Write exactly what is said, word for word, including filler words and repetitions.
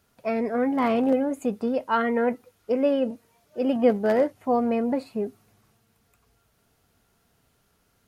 An online university are not eli- eligible for membership.